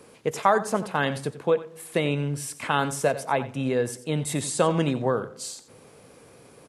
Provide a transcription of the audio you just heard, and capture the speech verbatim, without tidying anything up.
It's hard sometimes to put things, concepts, ideas into so many words.